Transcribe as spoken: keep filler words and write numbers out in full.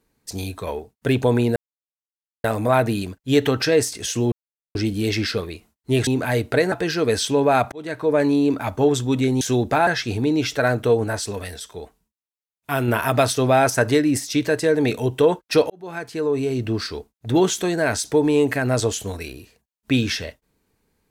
Pripomínal mladým, je to česť slúžiť Ježišovi. Nech im aj prenapežové slová poďakovaním a povzbudením sú pár našich ministrantov na Slovensku. Anna Abasová sa delí s čitateľmi o to, čo obohatilo jej dušu. Dôstojná spomienka na zosnulých. Píše: